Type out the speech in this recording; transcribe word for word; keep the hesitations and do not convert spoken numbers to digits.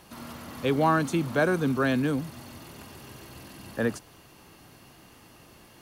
a warranty better than brand new, an